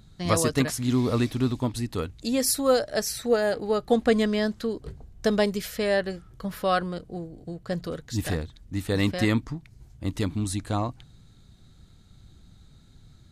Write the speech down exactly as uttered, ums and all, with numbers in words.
tem Você a outra. Tem que seguir a leitura do compositor. E a sua, a sua, o acompanhamento também difere conforme o, o cantor que difere. está. Difere. Difere em tempo, em tempo musical.